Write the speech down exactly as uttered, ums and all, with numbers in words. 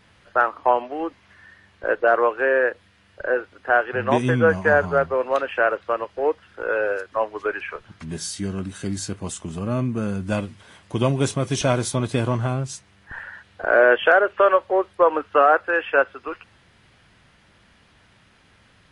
حسن خان بود در واقع تغییر نام پیدا کرد و به عنوان شهرستان قدس نامگذاری شد. بسیار عالی، خیلی سپاسگزارم. در کدام قسمت شهرستان تهران هست؟ شهرستان قدس با مساحت شصت و دو